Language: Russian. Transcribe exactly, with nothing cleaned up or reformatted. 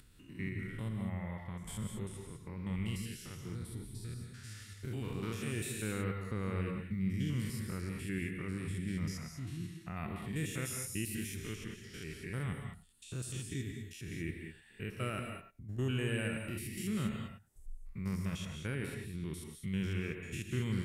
И оно там просто ну, месяц отсутствует. Вот, возвращаясь к длинности, различию и различию бизнеса. А у тебя сейчас есть еще точка четыре, да? Сейчас четыре. Это более эффективно назначено, да, если нежели четыре.